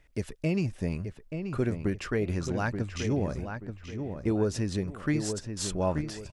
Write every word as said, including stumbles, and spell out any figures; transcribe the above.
If anything, if anything could have betrayed his lack of joy, lack of joy, it was his increased suavity.